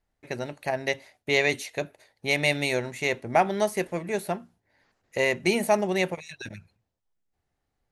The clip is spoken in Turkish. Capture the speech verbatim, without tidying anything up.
kazanıp kendi bir eve çıkıp yemeğimi yiyorum, şey yapıyorum. Ben bunu nasıl yapabiliyorsam e, bir insan da bunu yapabilir demek.